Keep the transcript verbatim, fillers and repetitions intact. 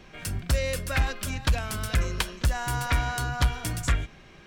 Paper keep gone in dark.